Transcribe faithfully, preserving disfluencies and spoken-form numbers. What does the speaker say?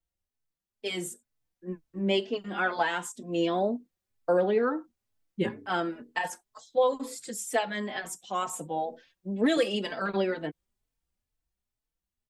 is making our last meal earlier. Yeah. Um, as close to seven as possible, really even earlier than